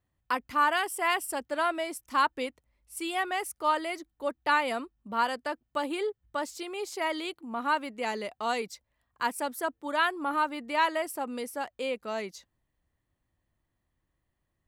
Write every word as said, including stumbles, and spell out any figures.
अठारह सए सत्रह मे स्थापित, सी.एम.एस. कॉलेज कोट्टायम भारतक पहिल पश्चिमी शैलीक महाविद्यालय अछि आ सबसँ पुरान महाविद्यालय सबमे सँ एक अछि।